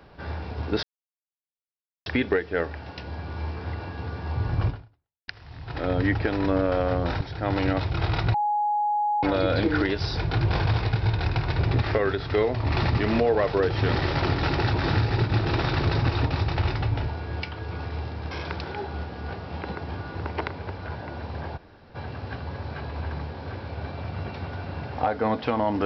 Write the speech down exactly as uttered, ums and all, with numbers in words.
the speed brake here. Uh, you can, uh, it's coming up, uh, increase. The further this go, you more vibration. I'm gonna turn on the